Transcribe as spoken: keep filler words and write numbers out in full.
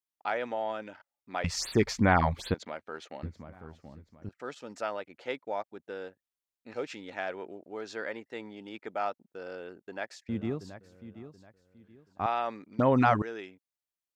I am on my sixth now since my first one. Since my first one. The first one sounded like a cakewalk with the coaching you had. Was there anything unique about the the next few deals? The next few deals? Um, no, not really.